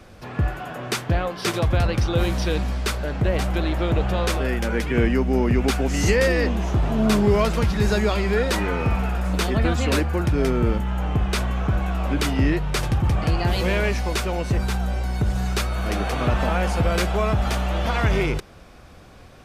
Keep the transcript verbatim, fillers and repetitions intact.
Bouncing off Alex Lewington and then Billy Vunipola. Avec euh, Yobo, Yobo pour Millet. Ouh, heureusement qu'il les a vu arriver. Et, euh, et deux sur l'épaule de, de Millet. Oui, oui, je confirme aussi. Ah, il est pas mal à temps. Ouais, ça va aller quoi là? Parahir.